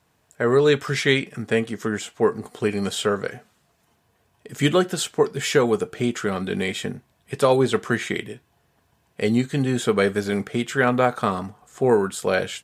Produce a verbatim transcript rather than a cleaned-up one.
I really appreciate and thank you for your support in completing this survey. If you'd like to support the show with a Patreon donation, it's always appreciated. And you can do so by visiting patreon.com forward slash